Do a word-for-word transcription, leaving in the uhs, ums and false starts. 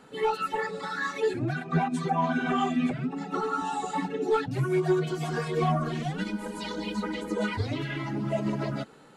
What can we do to save you?